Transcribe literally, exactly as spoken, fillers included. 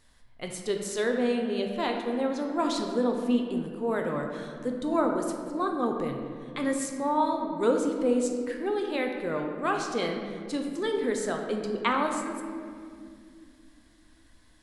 and stood surveying the effect when there was a rush of little feet in the corridor. The door was flung open, and a small, rosy-faced, curly-haired girl rushed in to fling herself into Allison's